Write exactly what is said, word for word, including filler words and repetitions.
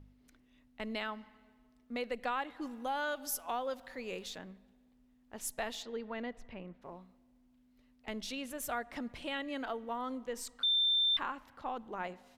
And now, may the God who loves all of creation, especially when it's painful, and Jesus, our companion along this path called life,